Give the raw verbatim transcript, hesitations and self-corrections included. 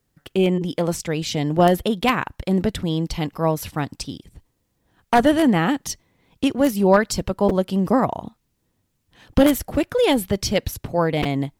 in the illustration was a gap in between Tent Girl's front teeth. Other than that, it was your typical looking girl. But as quickly as the tips poured in,